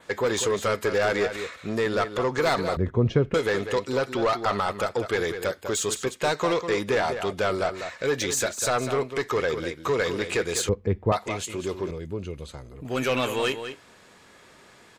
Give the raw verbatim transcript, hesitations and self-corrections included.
E quali sono state le aree nel programma del concerto evento La tua amata operetta? Questo spettacolo è ideato dal regista Sandro Pecorelli Corelli, che adesso è qua in studio con noi. Buongiorno Sandro. Buongiorno a voi.